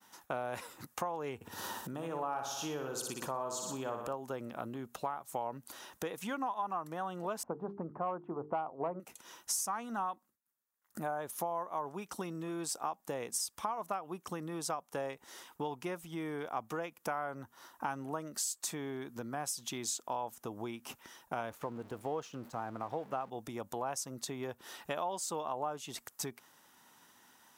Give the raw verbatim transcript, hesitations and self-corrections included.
uh, probably May last year, is because we are building a new platform. But if you're not on our mailing list, I just encourage you with that link, sign up Uh, for our weekly news updates. Part of that weekly news update will give you a breakdown and links to the messages of the week uh, from the devotion time, and I hope that will be a blessing to you. It also allows you to